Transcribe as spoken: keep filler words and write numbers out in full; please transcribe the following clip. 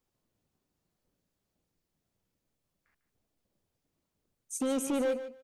Sí, sí, de,